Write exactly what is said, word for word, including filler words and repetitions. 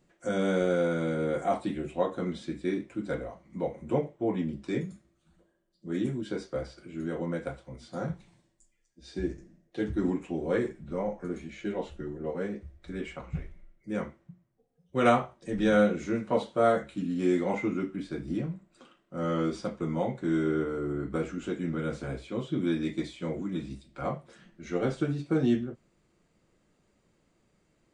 Euh, article trois, comme c'était tout à l'heure. Bon, donc pour limiter, vous voyez où ça se passe. Je vais remettre à trente-cinq. C'est tel que vous le trouverez dans le fichier lorsque vous l'aurez téléchargé. Bien. Voilà. Eh bien, je ne pense pas qu'il y ait grand-chose de plus à dire. Euh, simplement que bah, je vous souhaite une bonne installation. Si vous avez des questions, vous n'hésitez pas. Je reste disponible.